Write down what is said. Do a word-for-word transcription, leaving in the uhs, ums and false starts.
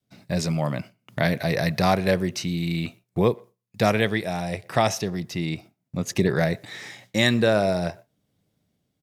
as a Mormon, right? I, I dotted every T, whoop, dotted every I, crossed every T. Let's get it right. And uh,